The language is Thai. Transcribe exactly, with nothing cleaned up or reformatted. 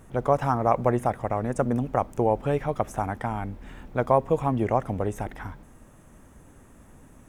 แล้วก็ทางบริษัทของเราเนี่ยจำเป็นต้องปรับตัวเพื่อให้เข้ากับสถานการณ์แล้วก็เพื่อความอยู่รอดของบริษัทค่ะ